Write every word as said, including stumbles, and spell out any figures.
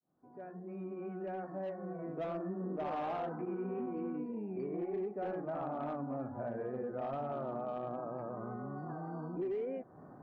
कनीर है गंगा दी एक नाम है राम।